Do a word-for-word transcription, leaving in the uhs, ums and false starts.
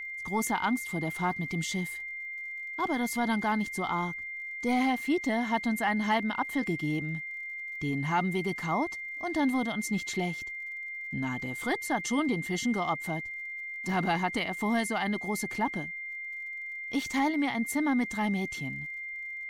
große Angst vor der Fahrt mit dem Schiff. Aber das war dann gar nicht so arg. Der Herr Fiete hat uns einen halben Apfel gegeben. Den haben wir gekaut und dann wurde uns nicht schlecht. Na, der Fritz hat schon den Fischen geopfert. Dabei hatte er vorher so eine große Klappe. Ich teile mir ein Zimmer mit drei Mädchen.